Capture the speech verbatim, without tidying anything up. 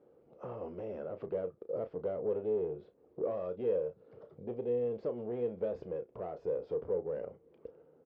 Oh man, I forgot. I forgot what it is. Uh, yeah, dividend, something reinvestment process or program.